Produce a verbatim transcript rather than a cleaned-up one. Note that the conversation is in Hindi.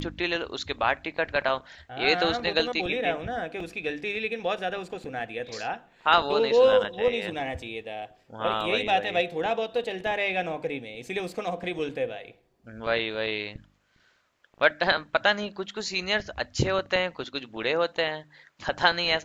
छुट्टी ले लो, उसके बाद टिकट कटाओ। ये तो हाँ उसने वो तो मैं गलती बोल की ही रहा थी। हूँ ना कि उसकी गलती थी, लेकिन बहुत ज्यादा उसको सुना दिया थोड़ा। हाँ वो तो नहीं वो सुनाना वो नहीं चाहिए। सुनाना चाहिए था। और हाँ यही वही बात है वही भाई, थोड़ा बहुत तो चलता रहेगा नौकरी में, इसीलिए उसको नौकरी बोलते हैं भाई। वही वही बट पता नहीं, कुछ कुछ सीनियर्स अच्छे होते हैं, कुछ कुछ बुरे होते हैं, पता नहीं।